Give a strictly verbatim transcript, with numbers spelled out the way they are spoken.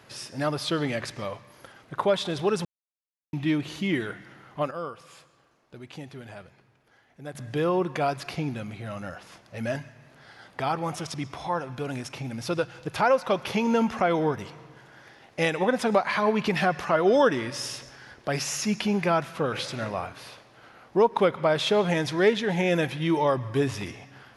and now the Serving Expo. The question is, what does we do here on earth that we can't do in heaven? And that's build God's kingdom here on earth. Amen? God wants us to be part of building his kingdom. And so the, the title is called Kingdom Priority. And we're going to talk about how we can have priorities by seeking God first in our lives. Real quick, by a show of hands, raise your hand if you are busy.